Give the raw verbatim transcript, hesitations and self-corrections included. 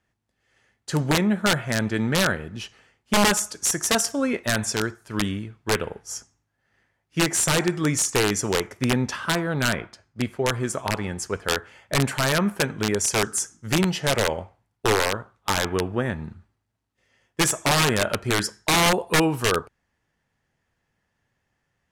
To win her hand in marriage, he must successfully answer three riddles. He excitedly stays awake the entire night before his audience with her and triumphantly asserts vincerò, or I will win. This aria appears all over